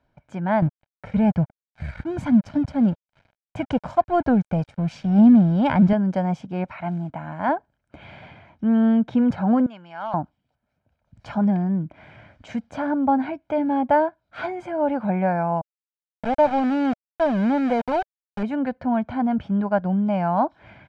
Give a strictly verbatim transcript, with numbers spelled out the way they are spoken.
했지만 그래도 항상 천천히, 특히 커브 돌 때 조심히 안전운전하시길 바랍니다. 음, 김정훈 님이요. 저는 주차 한번 할 때마다 한 세월이 걸려요. 그러다 보니 있는데도 대중교통을 타는 빈도가 높네요.